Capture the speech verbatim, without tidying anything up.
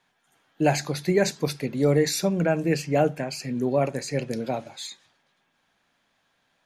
Las costillas posteriores son grandes y altas en lugar de ser delgadas.